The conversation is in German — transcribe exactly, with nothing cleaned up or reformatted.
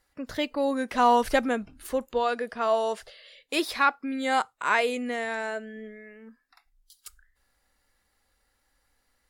ein Trikot gekauft, ich habe mir ein Football gekauft, ich habe mir eine